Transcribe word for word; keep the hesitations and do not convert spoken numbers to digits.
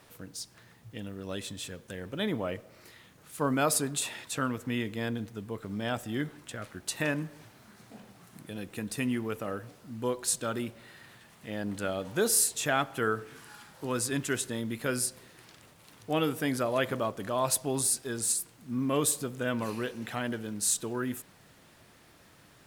difference in a relationship there. But anyway, for a message, turn with me again into the book of Matthew, chapter ten. I'm going to continue with our book study. And uh, this chapter was interesting because one of the things I like about the Gospels is most of them are written kind of in story.